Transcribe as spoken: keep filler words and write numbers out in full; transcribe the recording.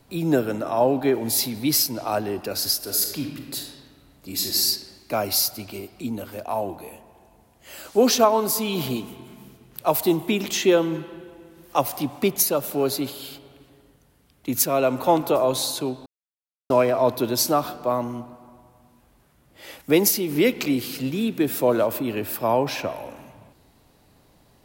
inneren Auge und sie wissen alle, dass es das gibt, dieses geistige innere Auge. Wo schauen Sie hin? Auf den Bildschirm, auf die Pizza vor sich, die Zahl am Kontoauszug, das neue Auto des Nachbarn. Wenn Sie wirklich liebevoll auf Ihre Frau schauen,